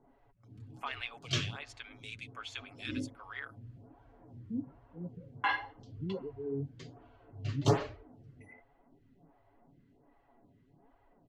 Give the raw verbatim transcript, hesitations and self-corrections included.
finally opened my eyes to maybe pursuing that as a career.